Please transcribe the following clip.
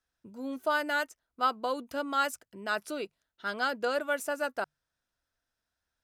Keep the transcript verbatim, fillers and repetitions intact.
गुंफा नाच वा बौध्द मास्क नाचूय हांगा दर वर्सा जाता.